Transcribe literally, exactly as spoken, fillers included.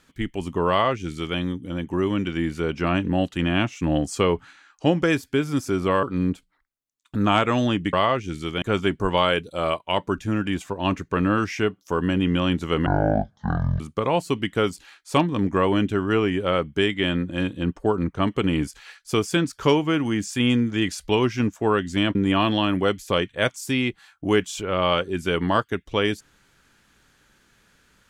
people's garages and then, and then grew into these uh, giant multinationals. So home-based businesses are not only garages because they provide uh, opportunities for entrepreneurship for many millions of Americans, but also because some of them grow into really uh, big and, and important companies. So since COVID, we've seen the explosion, for example, in the online website Etsy, which uh, is a marketplace